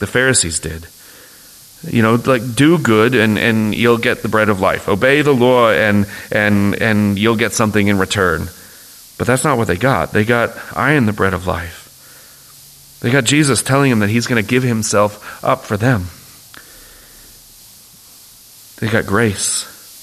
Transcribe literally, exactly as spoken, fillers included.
the Pharisees did. You know, like do good and, and you'll get the bread of life. Obey the law and and and you'll get something in return. But that's not what they got. They got, I am the bread of life. They got Jesus telling them that he's going to give himself up for them. They got grace.